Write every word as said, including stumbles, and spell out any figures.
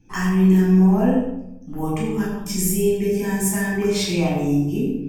Arena Mall bw'otuuka ku kizimbe kya Nsambya Sharing